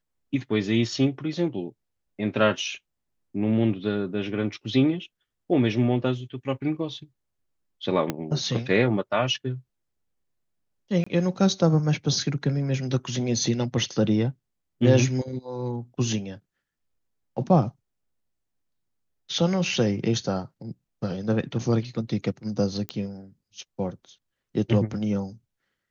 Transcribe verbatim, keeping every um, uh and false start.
E depois aí sim, por exemplo, entrares no mundo da- das grandes cozinhas, ou mesmo montares o teu próprio negócio. Sei lá, um Assim, café, uma tasca. sim, eu no caso estava mais para seguir o caminho mesmo da cozinha em si, não pastelaria, Uhum. mesmo cozinha. Opa, só não sei, aí está. Um, pá, ainda bem, estou a falar aqui contigo, que é para me dares aqui um suporte e a tua Uhum. opinião.